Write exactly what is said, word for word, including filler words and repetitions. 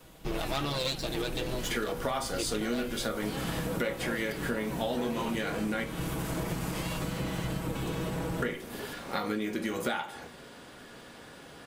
La mano derecha a nivel de bacterial process, so you end up just having bacteria occurring all ammonia and nitrate. Great, um, and you have to deal with that.